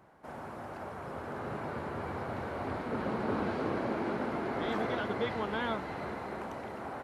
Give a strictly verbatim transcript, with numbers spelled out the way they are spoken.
Man, we got the big one now.